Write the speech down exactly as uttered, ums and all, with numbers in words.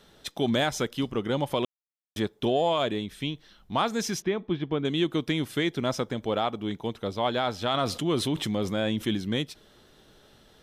começa aqui o programa falando de trajetória, enfim, mas nesses tempos de pandemia, o que eu tenho feito nessa temporada do Encontro Casual, aliás, já nas duas últimas, né, infelizmente,